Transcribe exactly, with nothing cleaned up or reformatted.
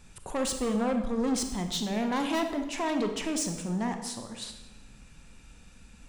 Of course, be an old police pensioner, and I have been trying to trace him from that source.